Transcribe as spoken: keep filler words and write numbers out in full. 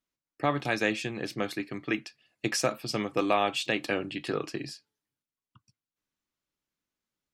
Privatization is mostly complete, except for some of the large state-owned utilities.